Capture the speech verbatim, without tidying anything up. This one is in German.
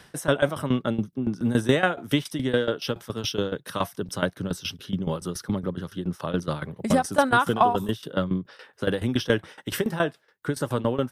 ist halt einfach ein, ein, eine sehr wichtige schöpferische Kraft im zeitgenössischen Kino. Also das kann man, glaube ich, auf jeden Fall sagen. Ob ich man das jetzt gut findet oder nicht, ähm, sei dahingestellt. Ich finde halt, Christopher Nolan